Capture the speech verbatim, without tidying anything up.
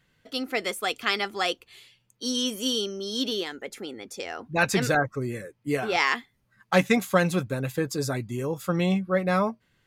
Looking for this like kind of like easy medium between the two. That's exactly and, it. Yeah. Yeah. I think Friends with Benefits is ideal for me right now.